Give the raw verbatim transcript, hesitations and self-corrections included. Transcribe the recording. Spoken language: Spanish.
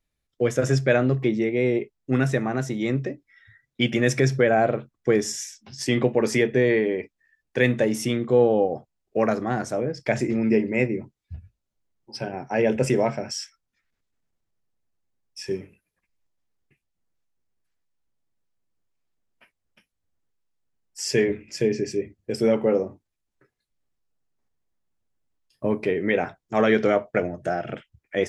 o estás esperando que llegue una semana siguiente y tienes que esperar pues cinco por siete treinta y cinco horas más, ¿sabes? Casi un día y medio. O sea, hay altas y bajas. Sí. Sí, sí, sí, sí, estoy de acuerdo. Ok, mira, ahora yo te voy a preguntar